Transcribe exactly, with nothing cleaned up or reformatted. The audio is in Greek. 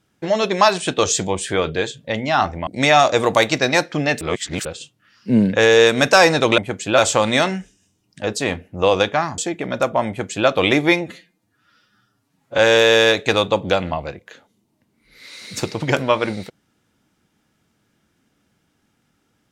Μόνο ότι μάζεψε τόσες υποψηφιότητες, εννιά αν θυμάμαι. Μια ευρωπαϊκή ταινία του Netflix. Mm. Ε, μετά είναι το Glam πιο ψηλά, Sonion, έτσι, δώδεκα. Και μετά πάμε πιο ψηλά, το Living ε, και το Top Gun Maverick. Το Top Gun Maverick